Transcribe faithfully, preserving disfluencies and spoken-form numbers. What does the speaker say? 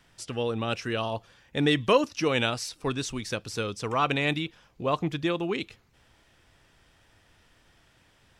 Festival in Montreal, and they both join us for this week's episode. So Rob and Andy, welcome to Deal of the Week.